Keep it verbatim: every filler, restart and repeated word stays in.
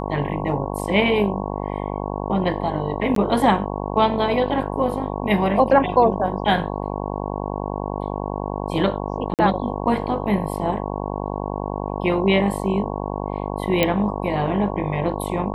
del ring de boxeo, cuando el tarot de paintball, o sea, cuando hay otras cosas mejores que Otras me cosas. gustan tanto. Si lo Sí, tú no te claro. has puesto a pensar qué hubiera sido si hubiéramos quedado en la primera opción